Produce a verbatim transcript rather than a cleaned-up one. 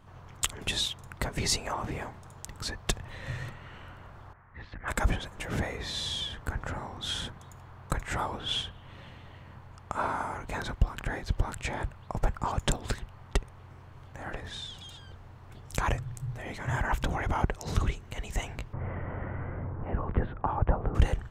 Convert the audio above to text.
I'm just confusing all of you. Exit. System Mac options interface. Controls. Controls. Uh, cancel block trades, block chat. Open auto loot. There it is. Got it. There you go. Now I don't have to worry about looting anything. It'll just auto loot it.